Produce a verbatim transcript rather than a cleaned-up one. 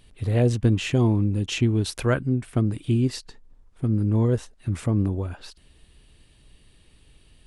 It has been shown that she was threatened from the east, from the north, and from the west.